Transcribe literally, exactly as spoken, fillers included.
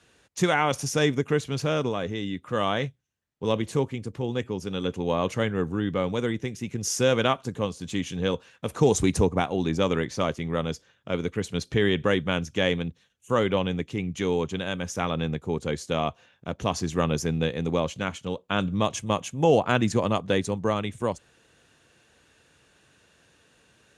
Two hours to save the Christmas hurdle, I hear you cry. Well, I'll be talking to Paul Nicholls in a little while, trainer of Rubo, and whether he thinks he can serve it up to Constitution Hill. Of course, we talk about all these other exciting runners over the Christmas period. Braveman's Game and Frodon in the King George and M S Allen in the Kauto Star, uh, plus his runners in the in the Welsh National, and much, much more. And he's got an update on Bryony Frost.